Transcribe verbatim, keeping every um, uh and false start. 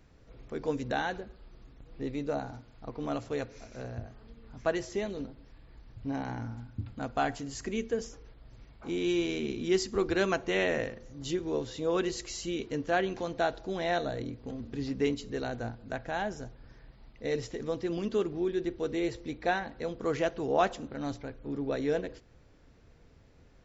foi convidada, devido a, a como ela foi a, a, aparecendo na, na, na parte de escritas. E, e esse programa, até digo aos senhores que se entrarem em contato com ela e com o presidente de lá da, da casa, eles te, vão ter muito orgulho de poder explicar. É um projeto ótimo para nós, para a Uruguaiana.